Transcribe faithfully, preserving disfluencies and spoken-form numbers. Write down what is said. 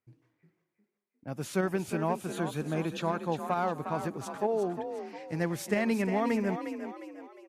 Now the servants and officers had made a charcoal fire because it was cold, and they were standing and warming them.